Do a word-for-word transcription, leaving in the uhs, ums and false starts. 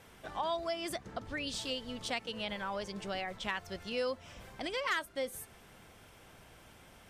Always appreciate you checking in and always enjoy our chats with you. I think I asked this